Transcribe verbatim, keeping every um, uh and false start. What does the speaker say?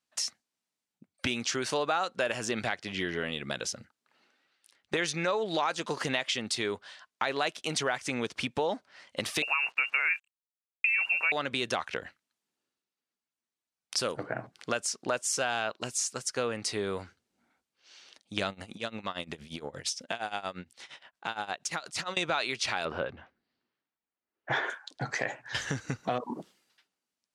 being truthful about that has impacted your journey to medicine? There's no logical connection to, I like interacting with people and fig- I want to be a doctor. So okay. let's let's uh, let's let's go into young young mind of yours. Um, uh, tell tell me about your childhood. Okay. um,